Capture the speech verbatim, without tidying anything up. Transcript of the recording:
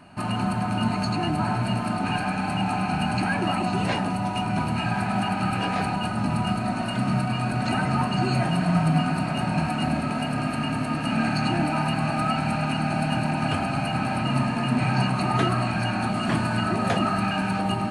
Let's turn left. Turn right here. Turn left here. Next turn left. Next turn right.